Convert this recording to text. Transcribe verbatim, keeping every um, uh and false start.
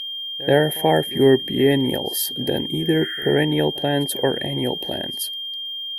There are far fewer biennials than either perennial plants or annual plants.